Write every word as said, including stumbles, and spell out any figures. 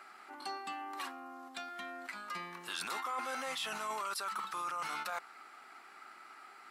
There's no combination of words I could put on a back.